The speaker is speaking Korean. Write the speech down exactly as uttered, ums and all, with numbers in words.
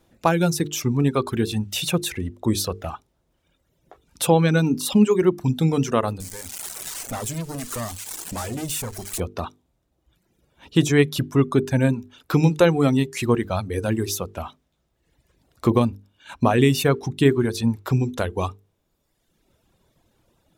빨간색 줄무늬가 그려진 티셔츠를 입고 있었다. 처음에는 성조기를 본뜬 건 줄 알았는데 나중에 보니까 말레이시아 국기였다. 희주의 깃불 끝에는 금음달 모양의 귀걸이가 매달려 있었다. 그건 말레이시아 국기에 그려진 금음달과